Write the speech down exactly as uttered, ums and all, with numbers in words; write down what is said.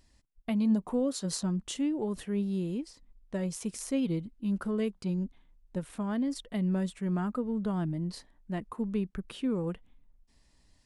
and in the course of some two or three years they succeeded in collecting the finest and most remarkable diamonds that could be procured